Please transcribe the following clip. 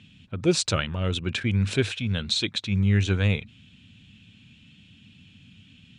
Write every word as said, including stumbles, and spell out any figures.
At this time, I was between fifteen and sixteen years of age.